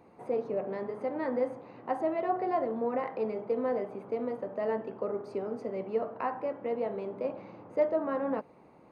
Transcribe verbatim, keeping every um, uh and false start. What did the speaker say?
Sergio Hernández Hernández, aseveró que la demora en el tema del Sistema Estatal Anticorrupción se debió a que previamente se tomaron